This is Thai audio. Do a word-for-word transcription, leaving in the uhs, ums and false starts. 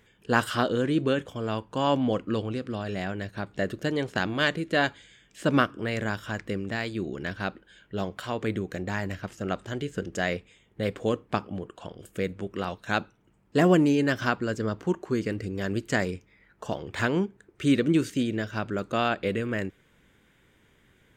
ราคา Early Bird ของเราก็หมดลงเรียบร้อยแล้วนะครับแต่ทุกท่านยังสามารถที่จะสมัครในราคาเต็มได้อยู่นะครับลองเข้าไปดูกันได้นะครับสำหรับท่านที่สนใจในโพสต์ปักหมุดของ Facebook เราครับและวันนี้นะครับเราจะมาพูดคุยกันถึงงานวิจัยของทั้ง พี ดับเบิลยู ซี นะครับแล้วก็ Edelman